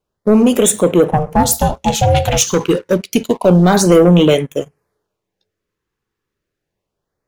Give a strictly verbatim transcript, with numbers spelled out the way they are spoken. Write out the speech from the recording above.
Un microscopio compuesto es un microscopio óptico con más de un lente.